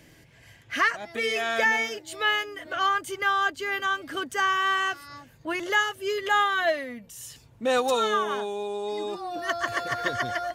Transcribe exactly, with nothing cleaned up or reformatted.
Happy, Happy engagement, Auntie Nadia and Uncle Dav. We love you loads. Millwall.